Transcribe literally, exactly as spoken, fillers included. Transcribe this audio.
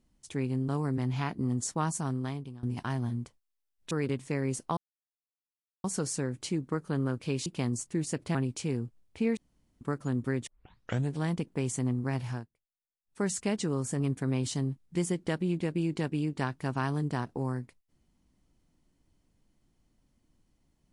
Street in Lower Manhattan and Soissons Landing on the island. Rated ferries also serve two Brooklyn locations through September twenty-second, Pier, Brooklyn Bridge, and Atlantic Basin and Red Hook. For schedules and information, visit w w w dot gov island dot org.